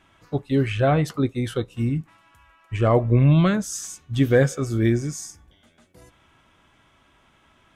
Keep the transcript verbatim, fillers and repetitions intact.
porque eu já expliquei isso aqui já algumas, diversas vezes.